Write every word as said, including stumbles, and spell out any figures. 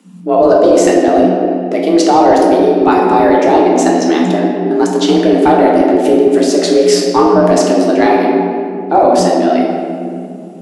What will it be, said Billy. The king's daughter is to be eaten by a fiery dragon, said his master, unless the champion fighter they've been feeding for six weeks on purpose kills the dragon. Oh, said Billy.